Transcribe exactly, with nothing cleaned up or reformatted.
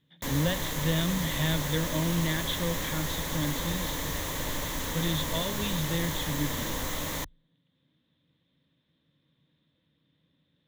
Let them have their own natural consequences, but is always there to redeem.